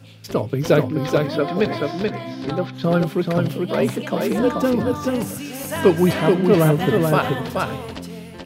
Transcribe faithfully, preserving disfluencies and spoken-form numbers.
Stop, exactly, exactly, seven minutes, seven minutes. Enough time for a time for a break, a coffee and a donut. But we haven't allowed for the fact